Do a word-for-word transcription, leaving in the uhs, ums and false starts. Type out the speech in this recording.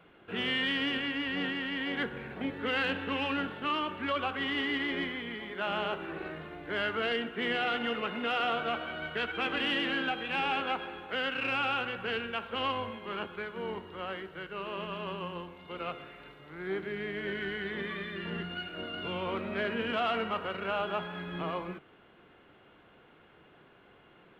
Que es un soplo la vida, que veinte años no es nada, que febril la mirada, errante en las sombras te busca y te nombra. Vivir con el alma cerrada a un